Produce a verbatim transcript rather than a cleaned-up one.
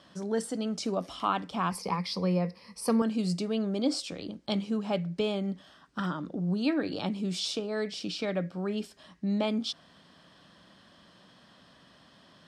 listening to a podcast actually of someone who's doing ministry and who had been um, weary and who shared, she shared a brief mention